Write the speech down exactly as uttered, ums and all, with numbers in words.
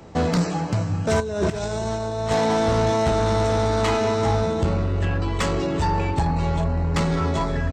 talaga.